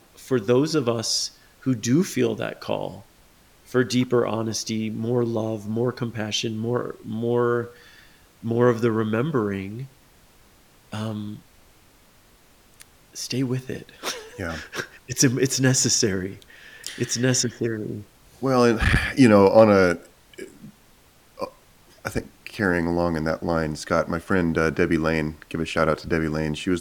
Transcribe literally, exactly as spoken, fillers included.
for those of us who do feel that call for deeper honesty, more love, more compassion, more, more, more of the remembering, um, stay with it. Yeah. It's, it's necessary. It's necessary. Well, and, you know, on a, I think carrying along in that line, Scott, my friend, uh, Debbie Lane, give a shout out to Debbie Lane. She was